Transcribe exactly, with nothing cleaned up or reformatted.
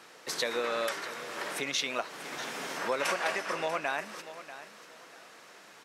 secara finishing lah. Walaupun ada permohonan